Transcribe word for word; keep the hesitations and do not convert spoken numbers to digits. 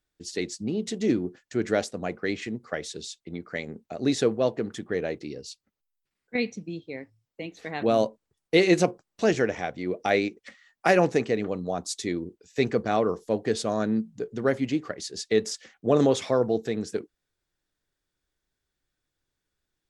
States need to do to address the migration crisis in Ukraine. Uh, Lisa, welcome to Great Ideas. Great to be here. Thanks for having well, me. Well, it's a pleasure to have you. I I don't think anyone wants to think about or focus on the, the refugee crisis. It's one of the most horrible things that